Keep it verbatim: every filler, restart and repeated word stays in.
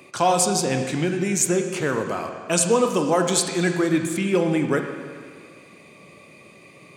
causes, and communities they care about. As one of the largest integrated fee-only re-